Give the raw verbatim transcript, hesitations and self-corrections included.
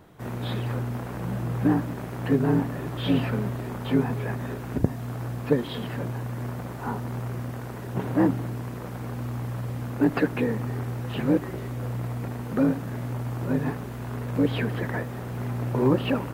那给他吸水，就完了，再吸水了啊。那那这个什么不不呢？我修这个国小。